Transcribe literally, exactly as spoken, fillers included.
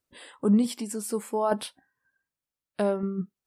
Und nicht dieses sofort, ähm,